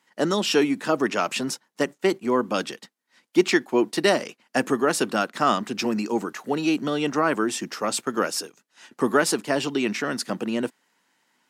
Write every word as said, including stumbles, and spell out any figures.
and they'll show you coverage options that fit your budget. Get your quote today at Progressive dot com to join the over twenty-eight million drivers who trust Progressive. Progressive Casualty Insurance Company and